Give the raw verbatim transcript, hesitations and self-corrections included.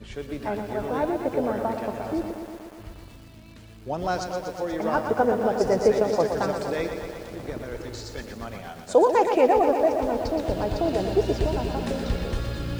Should be doing one last note before you run. I have to come and do my presentation for staff today. You've got better things to spend your money on. So when I came, that was the first time I told them. I told them, this is what I'm happening to you.